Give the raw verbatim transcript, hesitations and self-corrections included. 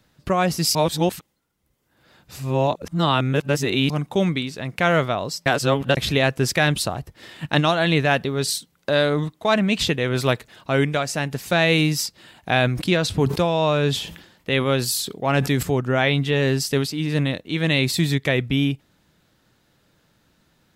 prices of for nou, dat is van combis and caravels. Yeah, so actually at this campsite. And not only that, it was uh, quite a mixture. There was like Hyundai Santa Fe's, um, Kia Sportage. There was one or two Ford Rangers. There was even a, even a Suzuki B.